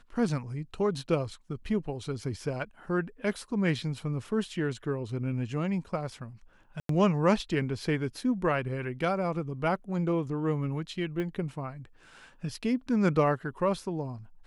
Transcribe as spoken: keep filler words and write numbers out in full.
Presently, towards dusk, the pupils, as they sat, heard exclamations from the first-year's girls in an adjoining classroom, and one rushed in to say that Sue Bridehead had got out of the back window of the room in which she had been confined, escaped in the dark across the lawn,